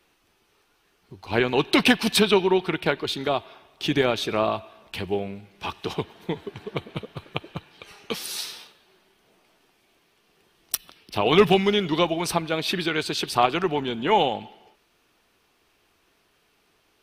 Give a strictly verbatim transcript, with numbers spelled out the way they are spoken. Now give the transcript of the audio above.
과연 어떻게 구체적으로 그렇게 할 것인가 기대하시라. 개봉 박도. 자, 오늘 본문인 누가복음 삼 장 십이 절에서 십사 절을 보면요,